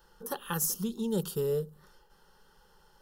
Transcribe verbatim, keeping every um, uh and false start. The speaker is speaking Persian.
اصلی اینه که